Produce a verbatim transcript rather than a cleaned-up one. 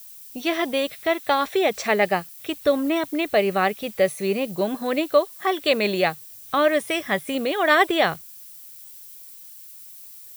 यह देखकर काफी अच्छा लगा कि तुमने अपने परिवार की तस्वीरें गुम होने को हल्के में लिया और उसे हंसी में उड़ा दिया।